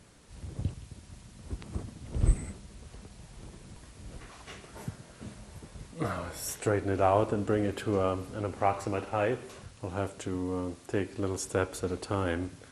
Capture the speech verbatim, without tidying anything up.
Straighten it out and bring it to a, an approximate height. I'll have to uh, take little steps at a time.